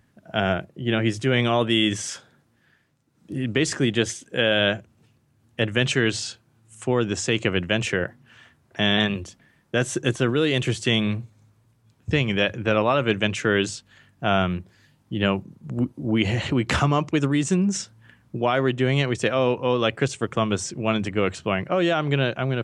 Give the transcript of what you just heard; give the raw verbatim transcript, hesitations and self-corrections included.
uh, you know, he's doing all these basically just uh, adventures for the sake of adventure. And that's it's a really interesting thing that, that a lot of adventurers, um, you know, we we come up with reasons why we're doing it. We say, oh, oh, like Christopher Columbus wanted to go exploring. Oh yeah, I'm gonna I'm gonna